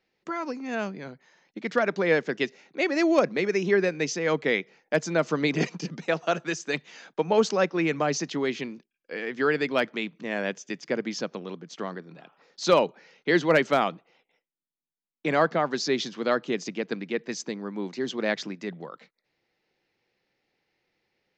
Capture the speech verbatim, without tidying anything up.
Probably, you know, you know, you could try to play it for the kids. Maybe they would. Maybe they hear that and they say, okay, that's enough for me to, to bail out of this thing. But most likely in my situation, if you're anything like me, yeah, that's it's got to be something a little bit stronger than that. So here's what I found. In our conversations with our kids to get them to get this thing removed, here's what actually did work.